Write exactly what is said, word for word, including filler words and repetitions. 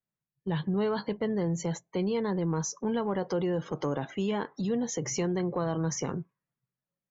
Las nuevas dependencias tenían además un laboratorio de fotografía y una sección de encuadernación.